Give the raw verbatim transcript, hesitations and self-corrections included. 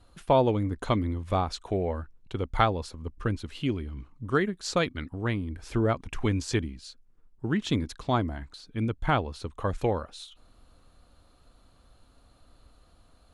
Following the coming of Vas-Kor to the palace of the Prince of Helium, great excitement reigned throughout the Twin Cities, reaching its climax in the palace of Carthoris.